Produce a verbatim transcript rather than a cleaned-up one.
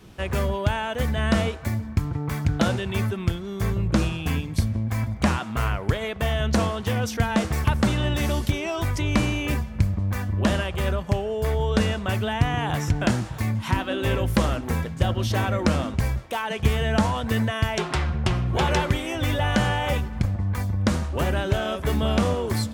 I go out at night underneath the moonbeams, got my Ray-Bans on just right. I feel a little guilty when I get a hole in my glass. Have a little fun with a double shot of rum, gotta get it on tonight. What I really like, what I love the most,